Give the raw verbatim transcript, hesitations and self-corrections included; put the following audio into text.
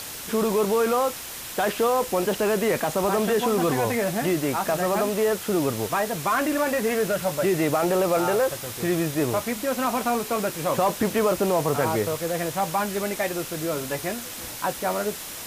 শুরু করবো হইলো চারশো পঞ্চাশ টাকা দিয়ে কাঁচা বাদাম দিয়ে শুরু করবো। জি জি কাঁচা বাদাম দিয়ে শুরু করবো। বান্ডিল বান্ডিল থ্রি পিস সব। জি জি বান্ডেলে বান্ডেলে থ্রি পিস দেব। সব পঞ্চাশ পার্সেন্ট অফার থাকবে, চলবে সব। সব পঞ্চাশ পার্সেন্ট অফার থাকবে। ওকে দেখেন সব বান্ডিল বান্ডিল কাটে দিচ্ছে ভিউয়ার্স। দেখেন আজকে আমরা